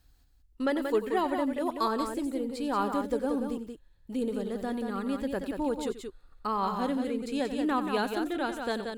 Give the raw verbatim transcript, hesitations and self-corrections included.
మన ఫుడ్ రావడంలో ఆలస్యం గురించి ఆదుర్దాగా ఉంది. దీనివల్ల దాని నాణ్యత తగ్గిపోవచ్చు. ఆ ఆహారం గురించి అది నా వ్యాసంలో రాస్తాను.